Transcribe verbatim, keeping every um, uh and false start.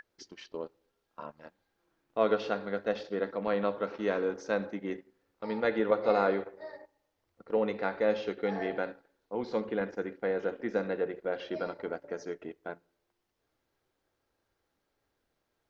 Krisztustól. Ámen. Hallgassák meg a testvérek a mai napra kijelölt szent igét, amint megírva találjuk a Krónikák első könyvében, a huszonkilencedik fejezet tizennegyedik versében a következőképpen.